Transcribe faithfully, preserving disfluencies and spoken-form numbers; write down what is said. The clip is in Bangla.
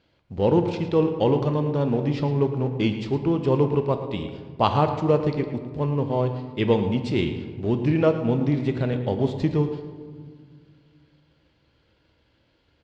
বরফ শীতল অলকানন্দা নদী সংলগ্ন এই ছোট জলপ্রপাতটি পাহাড় চূড়া থেকে উৎপন্ন হয় এবং নিচে বদ্রীনাথ মন্দির যেখানে অবস্থিত